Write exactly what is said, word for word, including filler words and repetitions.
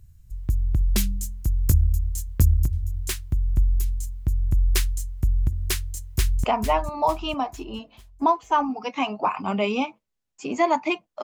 Cảm giác mỗi khi mà chị móc xong một cái thành quả nào đấy ấy, chị rất là thích,